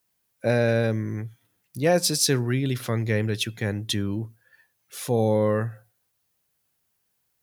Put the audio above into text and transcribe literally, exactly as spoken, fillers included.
Um, yeah, it's it's a really fun game that you can do for